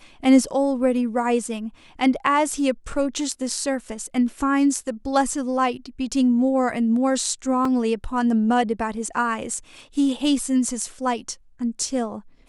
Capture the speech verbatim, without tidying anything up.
and is already rising, and as he approaches the surface and finds the blessed light beating more and more strongly upon the mud about his eyes, he hastens his flight until,